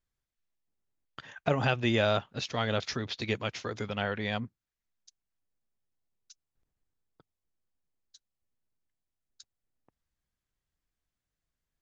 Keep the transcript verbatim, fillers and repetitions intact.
I don't have the uh strong enough troops to get much further than I already am.